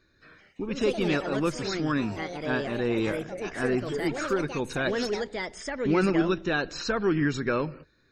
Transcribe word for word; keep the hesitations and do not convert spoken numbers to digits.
We'll be taking a, a look this morning at a, at a, at a, at a, a critical text, one that we looked at several years ago.